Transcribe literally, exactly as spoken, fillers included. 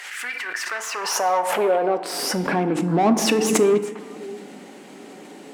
free to express yourself. We are not some kind of monster state.